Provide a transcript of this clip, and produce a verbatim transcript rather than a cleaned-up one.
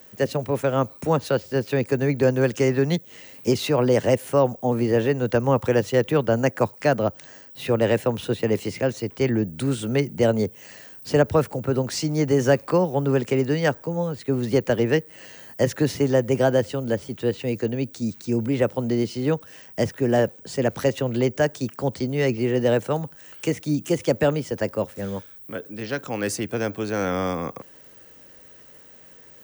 Pour faire un point sur la situation économique de la Nouvelle-Calédonie et sur les réformes envisagées, notamment après la signature d'un accord cadre sur les réformes sociales et fiscales. C'était le douze mai dernier. C'est la preuve qu'on peut donc signer des accords en Nouvelle-Calédonie. Alors comment est-ce que vous y êtes arrivé ? Est-ce que c'est la dégradation de la situation économique qui, qui oblige à prendre des décisions ? Est-ce que la, c'est la pression de l'État qui continue à exiger des réformes ? Qu'est-ce qui, qu'est-ce qui a permis cet accord finalement ? bah, Déjà, quand on n'essaye pas d'imposer un...